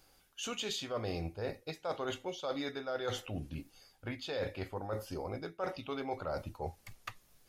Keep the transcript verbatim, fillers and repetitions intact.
Successivamente è stato responsabile dell'area studi, ricerche e formazione del Partito Democratico.